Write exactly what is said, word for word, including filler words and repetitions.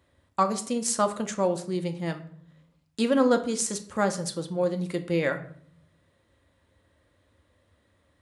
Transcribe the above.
Augustine's self-control was leaving him. Even Alypius' presence was more than he could bear.